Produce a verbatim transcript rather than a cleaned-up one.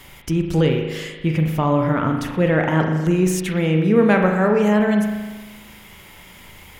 deeply. You can follow her on Twitter at Lee Stream. You remember her? We had her in